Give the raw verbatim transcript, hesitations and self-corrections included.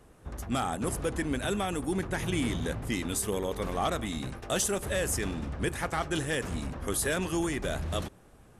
مع نخبة من ألمع نجوم التحليل في مصر والوطن العربي: أشرف قاسم، مدحت عبد الهادي، حسام غويبة، أبو